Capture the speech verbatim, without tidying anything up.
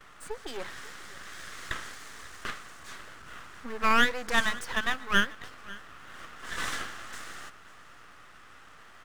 See. We've already done a ton of work.